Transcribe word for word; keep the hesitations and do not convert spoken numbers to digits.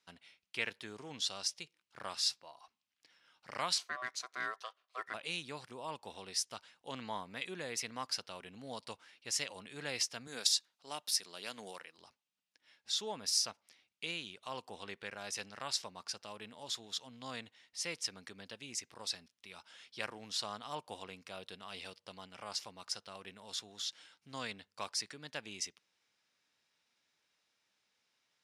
kertyy runsaasti rasvaa. Rasva ei johdu alkoholista on maamme yleisin maksataudin muoto ja se on yleistä myös lapsilla ja nuorilla. Suomessa ei-alkoholiperäisen rasvamaksataudin osuus on noin seitsemänkymmentäviisi prosenttia ja runsaan alkoholin käytön aiheuttaman rasvamaksataudin osuus noin kaksikymmentäviisi prosenttia.